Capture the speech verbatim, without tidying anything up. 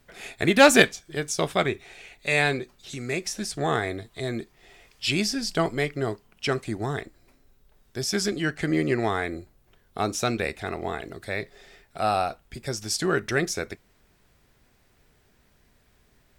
And he does it. It's so funny. And he makes this wine, and Jesus don't make no junky wine. This isn't your communion wine on Sunday kind of wine, okay? Uh, because the steward drinks it.